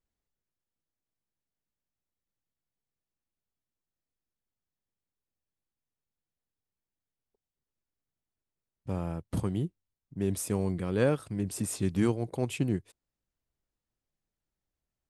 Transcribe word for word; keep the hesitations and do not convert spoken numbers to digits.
Bah, promis, même si on galère, même si c'est dur, on continue.